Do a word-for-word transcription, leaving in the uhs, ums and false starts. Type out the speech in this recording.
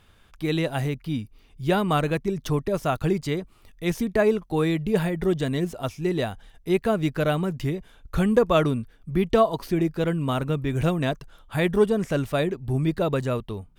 केले आहे की, या मार्गातील छोट्या साखळीचे एसिटाइल कोए डिहायड्रोजनेज असलेल्या एका विकरामध्ये खंड पाडून बीटा ऑक्सिडीकरण मार्ग बिघडवण्यात हायड्रोजन सल्फाइड भूमिका बजावतो.